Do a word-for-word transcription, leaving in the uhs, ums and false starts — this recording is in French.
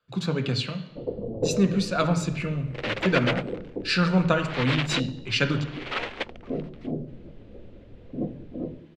Coût de fabrication. Disney plus avance ses pions prudemment. Changement de tarif pour Unity et Shadow.